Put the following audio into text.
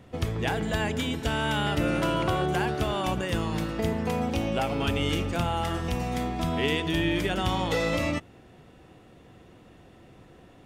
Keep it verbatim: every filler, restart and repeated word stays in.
Y a de la guitare, de l'accordéon, de l'harmonica et du violon.